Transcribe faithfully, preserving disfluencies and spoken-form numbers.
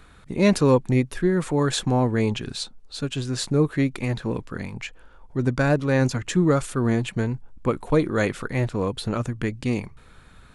The antelope need three or four small ranges, such as the Snow Creek Antelope Range, where the badlands are too rough for ranchmen, but quite right for antelopes and other big game.